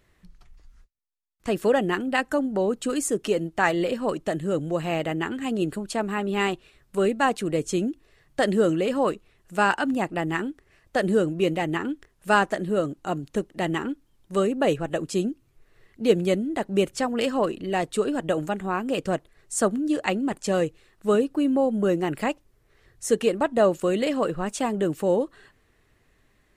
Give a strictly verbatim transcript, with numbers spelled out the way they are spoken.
Thành phố Đà Nẵng đã công bố chuỗi sự kiện tại lễ hội tận hưởng mùa hè Đà Nẵng hai không hai hai với ba chủ đề chính: tận hưởng lễ hội và âm nhạc Đà Nẵng, tận hưởng biển Đà Nẵng và tận hưởng ẩm thực Đà Nẵng với bảy hoạt động chính. Điểm nhấn đặc biệt trong lễ hội là chuỗi hoạt động văn hóa nghệ thuật Sống như ánh mặt trời với quy mô mười nghìn khách. Sự kiện bắt đầu với lễ hội hóa trang đường phố